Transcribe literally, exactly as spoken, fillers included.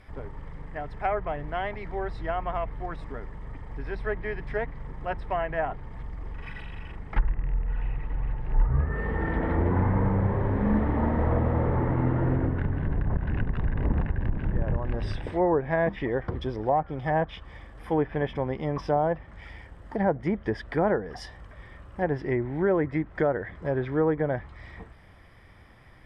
Now it's powered by a ninety horse Yamaha four stroke. Does this rig do the trick? Let's find out. Yeah, on this forward hatch here, which is a locking hatch, fully finished on the inside. Look at how deep this gutter is. That is a really deep gutter. That is really going to